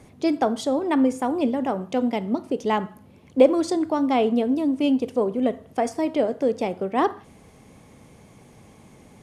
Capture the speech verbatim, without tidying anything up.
trên tổng số năm mươi sáu nghìn lao động trong ngành mất việc làm. Để mưu sinh qua ngày, những nhân viên dịch vụ du lịch phải xoay trở từ chạy Grab